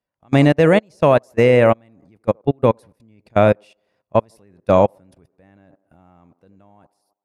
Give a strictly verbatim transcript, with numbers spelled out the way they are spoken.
I mean, are there any sides there? I mean, you've got Bulldogs with a new coach, obviously the Dolphins with Bennett, um, the Knights